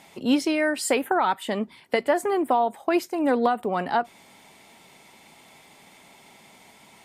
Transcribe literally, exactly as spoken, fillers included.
Easier, safer option that doesn't involve hoisting their loved one up